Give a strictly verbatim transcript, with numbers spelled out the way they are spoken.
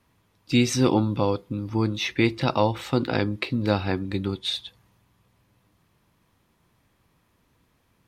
Diese Umbauten wurden später auch von einem Kinderheim genutzt.